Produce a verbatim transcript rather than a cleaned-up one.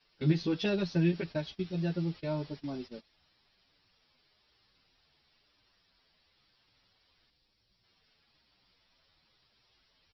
कभी सोचा अगर शरीर पे टच भी कर जाता तो क्या होता तुम्हारे साथ?